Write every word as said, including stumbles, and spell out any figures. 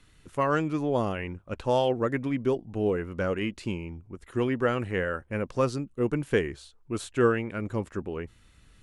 Far into the line, a tall, ruggedly built boy of about eighteen, with curly brown hair and a pleasant, open face, was stirring uncomfortably.